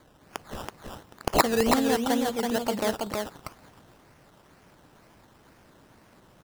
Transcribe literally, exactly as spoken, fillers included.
Современная планета для подростков.